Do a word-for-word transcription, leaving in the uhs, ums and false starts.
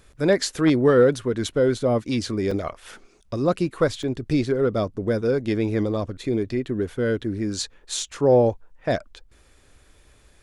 The next three words were disposed of easily enough. A lucky question to Peter about the weather, giving him an opportunity to refer to his straw hat.